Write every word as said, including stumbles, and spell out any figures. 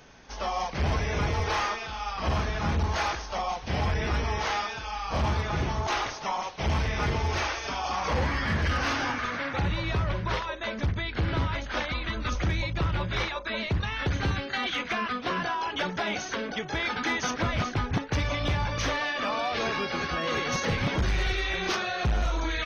Stop party like a rock, party like a rock star, party like a rock, party like a rock star, party like a rock star. Buddy, you're a boy, make a big noise, playing in the street, gonna be a big man someday. You got blood on your face, you big disgrace, kicking your can all over the place.